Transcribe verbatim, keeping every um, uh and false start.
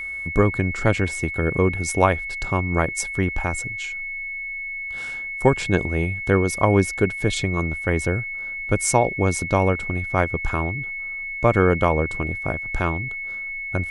A broken treasure seeker owed his life to Tom Wright's free passage. Fortunately, there was always good fishing on the Fraser, but salt was a dollar twenty-five a pound, butter a dollar twenty-five a pound,